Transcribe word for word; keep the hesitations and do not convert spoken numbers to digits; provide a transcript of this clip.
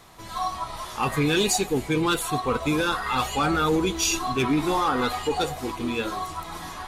A finales se confirma su partida a Juan Aurich debido a las pocas oportunidades.